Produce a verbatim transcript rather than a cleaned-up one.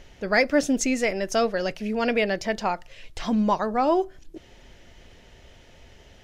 The right person sees it and it's over. Like if you want to be on a TED Talk tomorrow,